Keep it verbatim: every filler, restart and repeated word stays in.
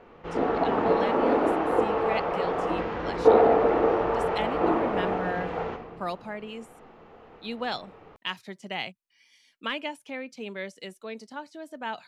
Token of Millennials, secret, guilty pleasure. Does anyone remember Pearl parties? You will, after today. My guest, Carrie Chambers, is going to talk to us about